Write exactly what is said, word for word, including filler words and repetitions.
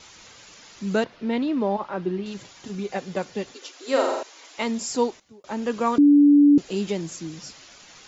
But many more are believed to be abducted each year and sold to underground agencies.